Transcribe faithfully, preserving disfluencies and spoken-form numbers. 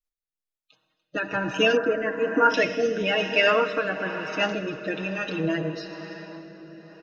La canción tiene ritmos de cumbia y quedó bajo la producción de Victorino Linares.